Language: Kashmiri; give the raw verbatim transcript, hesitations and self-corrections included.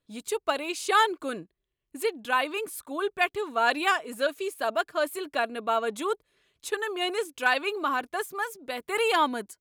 یہ چھ پریشان کن ز ڈرائیونگ سکول پیٹھٕ واریاہ اضٲفی سبق حٲصل کرنہٕ باوجود چھنہٕ میٲنس ڈرائیونگ مہارتس منٛز بہتری آمٕژ۔